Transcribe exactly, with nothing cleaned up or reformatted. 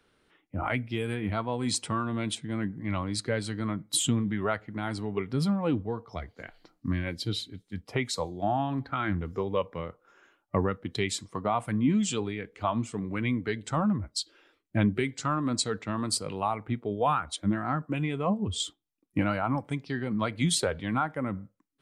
You know, I get it. You have all these tournaments. You're going to, you know, these guys are going to soon be recognizable, but it doesn't really work like that. I mean, it's just, it, it takes a long time to build up a, a reputation for golf. And usually it comes from winning big tournaments. And big tournaments are tournaments that a lot of people watch. And there aren't many of those. You know, I don't think you're going to, like you said, you're not going to